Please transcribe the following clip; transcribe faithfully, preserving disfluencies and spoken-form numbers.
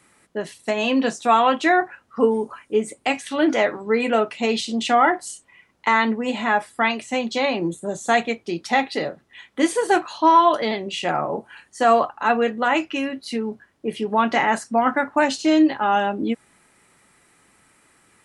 the famed astrologer who is excellent at relocation charts. And we have Frank Saint James, the psychic detective. This is a call-in show, so I would like you to, if you want to ask Mark a question, um, you